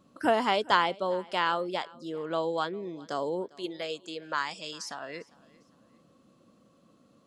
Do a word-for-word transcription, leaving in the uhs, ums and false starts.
佢喺大埔滘日堯路搵唔到便利店買汽水